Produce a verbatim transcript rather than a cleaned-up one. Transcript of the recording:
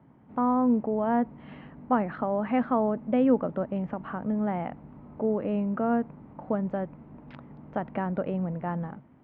ต้องกูว่าปล่อยเขาให้เขาได้อยู่กับตัวเองสักพักนึงแหละกูเองก็ควรจะจัดการตัวเองเหมือนกันอะ